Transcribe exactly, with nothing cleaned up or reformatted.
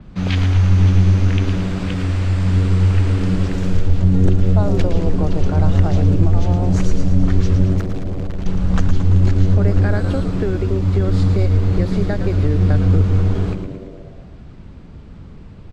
参道にこれから入ります。これからちょっと寄り道をして吉田家住宅